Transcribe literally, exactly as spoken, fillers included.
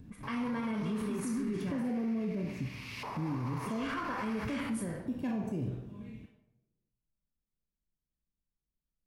ist eine meiner Lieblingsbücher. Ich habe eine Katze.